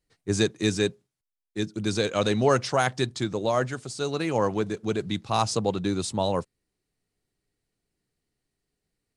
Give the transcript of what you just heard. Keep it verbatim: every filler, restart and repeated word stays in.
Is it, is it, is, does it, are they more attracted to the larger facility, or would it, would it be possible to do the smaller?